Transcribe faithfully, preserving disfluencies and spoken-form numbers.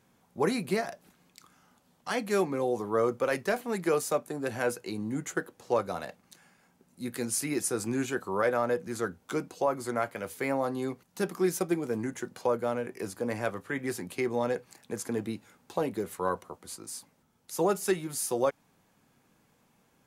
What do you get? I go middle of the road, but I definitely go something that has a Neutrik plug on it. You can see it says Neutrik right on it. These are good plugs, they're not going to fail on you. Typically something with a Neutrik plug on it is going to have a pretty decent cable on it, and it's going to be plenty good for our purposes. So let's say you've selected